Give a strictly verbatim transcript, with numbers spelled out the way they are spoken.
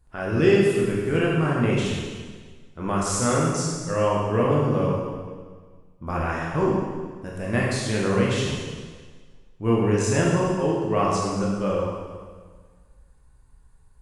I live for the good of my nation, and my sons are all growing low. But I hope that the next generation will resemble old Roslyn the Bow.